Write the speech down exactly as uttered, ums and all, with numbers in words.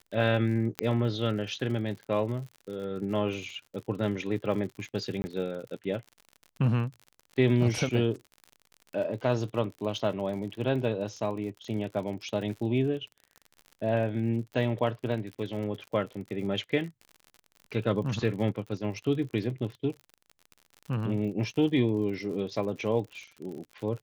Ahm, é uma zona extremamente calma. Uh, nós acordamos literalmente com os passarinhos a, a piar. Uhum. Temos uh, Altamente. a, a casa, pronto, lá está, não é muito grande. A, a sala e a cozinha acabam por estar incluídas. Ahm, tem um quarto grande e depois um outro quarto um bocadinho mais pequeno, que acaba por Uhum. ser bom para fazer um estúdio, por exemplo, no futuro. Uhum. Um, um estúdio, jo- sala de jogos, o que for.